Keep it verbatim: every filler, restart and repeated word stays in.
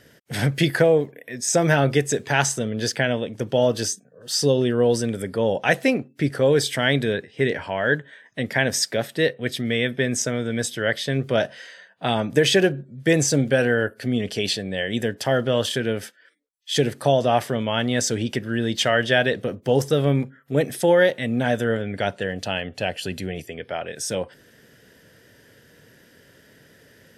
Picault somehow gets it past them and just kind of like the ball just slowly rolls into the goal. I think Picault is trying to hit it hard and kind of scuffed it, which may have been some of the misdirection, but um, there should have been some better communication there. Either Tarbell should have should have called off Romagna so he could really charge at it, but both of them went for it and neither of them got there in time to actually do anything about it. So